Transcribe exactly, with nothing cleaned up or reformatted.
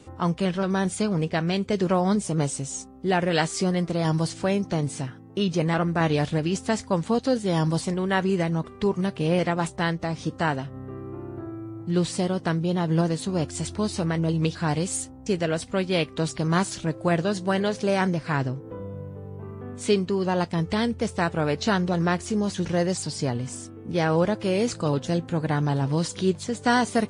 Aunque el romance únicamente duró once meses, la relación entre ambos fue intensa, y llenaron varias revistas con fotos de ambos en una vida nocturna que era bastante agitada. Lucero también habló de su ex esposo Manuel Mijares, y de los proyectos que más recuerdos buenos le han dejado. Sin duda la cantante está aprovechando al máximo sus redes sociales, y ahora que es coach del programa La Voz Kids está acercando